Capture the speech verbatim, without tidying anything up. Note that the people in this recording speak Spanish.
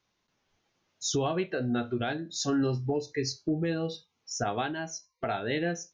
Su hábitat natural son los bosques húmedos, sabanas, praderas